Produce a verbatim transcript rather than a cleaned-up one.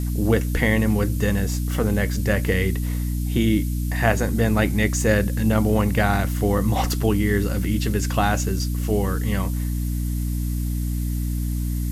with pairing him with Dennis for the next decade. He hasn't been, like Nick said, a number one guy for multiple years of each of his classes for, you know,